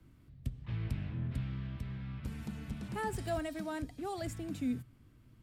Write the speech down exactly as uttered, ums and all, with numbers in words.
How's it going, everyone? You're listening to